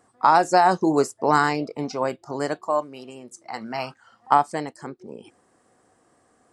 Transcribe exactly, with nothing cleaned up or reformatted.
Azza, who was blind, enjoyed political meetings and may often accompany.